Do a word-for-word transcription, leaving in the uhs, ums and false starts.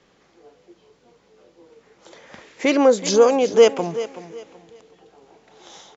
фильмы с джонни деппом